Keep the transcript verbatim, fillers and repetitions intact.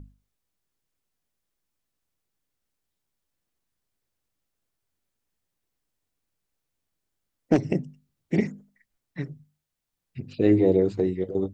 सही कह रहे हो, सही कह रहे हो।